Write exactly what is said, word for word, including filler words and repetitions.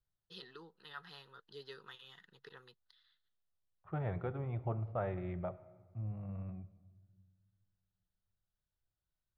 เห็นรูปในกำแพงแบบเยอะๆไหมอะในพีระมิดคือเห็นก็จะมีคนใส่แบบอืม